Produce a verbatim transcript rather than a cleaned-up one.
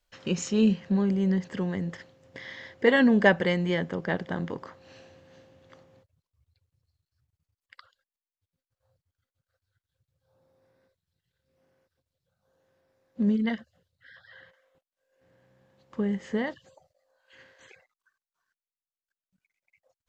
Y sí, muy lindo instrumento. Pero nunca aprendí a tocar tampoco. Mira, puede ser.